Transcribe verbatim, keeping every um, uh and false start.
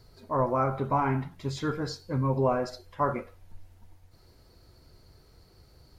are allowed to bind to surface immobilized target.